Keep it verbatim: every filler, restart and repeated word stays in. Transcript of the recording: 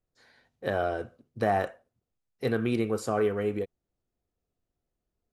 uh, that in a meeting with Saudi Arabia